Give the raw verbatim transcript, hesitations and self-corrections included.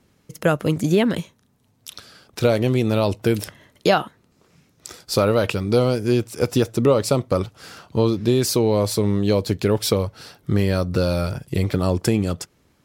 bra på att inte ge mig. Trägen vinner alltid. Ja. Så är det verkligen. Det är ett, ett jättebra exempel. Och det är så som jag tycker också med eh, egentligen allting, att